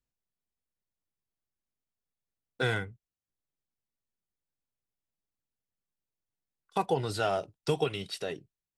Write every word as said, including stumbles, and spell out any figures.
うん。過去のじゃあ、どこに行きたい？